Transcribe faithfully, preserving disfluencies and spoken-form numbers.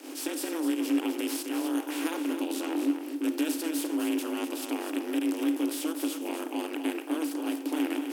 Sits in a region of the stellar habitable zone, the distance range around the star emitting liquid surface water on an Earth-like planet.